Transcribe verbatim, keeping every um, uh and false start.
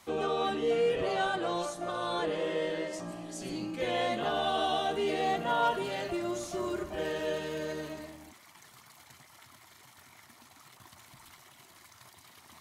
Lo libre a los mares, sin que nadie, nadie te usurpe.